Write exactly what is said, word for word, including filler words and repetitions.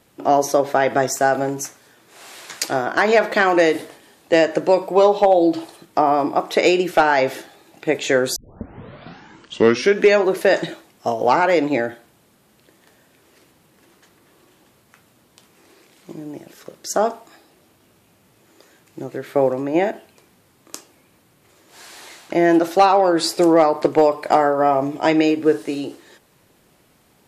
also five by sevens. Uh, I have counted that the book will hold um, up to eighty-five pictures. So I should be able to fit a lot in here. And that flips up. Another photo mat. And the flowers throughout the book are um, I made with the